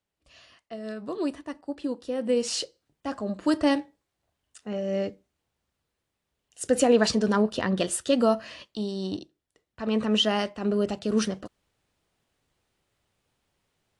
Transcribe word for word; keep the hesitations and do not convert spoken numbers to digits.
Bo mój tata kupił kiedyś taką płytę specjalnie właśnie do nauki angielskiego i pamiętam, że tam były takie różne